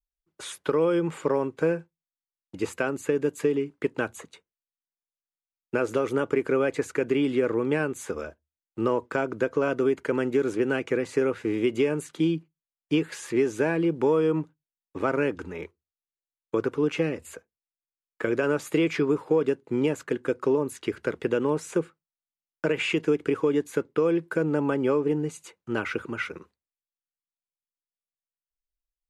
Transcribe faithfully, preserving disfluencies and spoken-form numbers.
Строим фронта. Дистанция до цели пятнадцать. Нас должна прикрывать эскадрилья Румянцева, но, как докладывает командир звена кирасиров Введенский, их связали боем варегны. Вот и получается, когда навстречу выходят несколько клонских торпедоносцев, рассчитывать приходится только на маневренность наших машин.